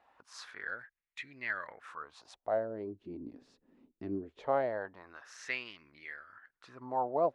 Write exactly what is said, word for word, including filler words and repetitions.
sphere, too narrow for his aspiring genius, and retired in the same year to the more wealthy